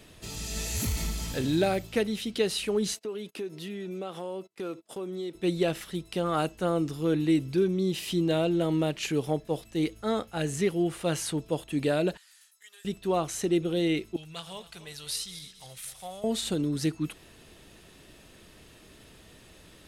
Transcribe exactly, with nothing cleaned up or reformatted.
La qualification historique du Maroc, premier pays africain à atteindre les demi-finales. Un match remporté un à zéro face au Portugal. Une victoire célébrée au Maroc, mais aussi en France. Nous écoutons